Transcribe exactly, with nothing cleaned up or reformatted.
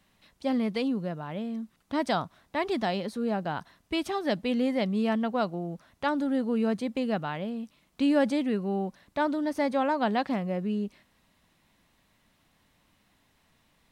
ပြန်လည်သိမ်းယူခဲ့ပါတယ်။ဒါကြောင့်တိုင်းဒေသကြီးအစိုးရကပေ၆၀ပေ၄၀မြေယာနှစ်ကွက်ကိုတောင်သူတွေကိုလျော်ကြေးပေးခဲ့ပါတယ်။ဒီလျော်ကြေးတွေကိုတောင်သူ၂၀ကျော်လောက်ကလက်ခံခဲ့ပြီး